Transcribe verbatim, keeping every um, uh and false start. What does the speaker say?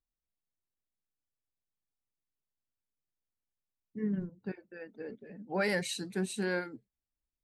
嗯，对对对对，我也是，就是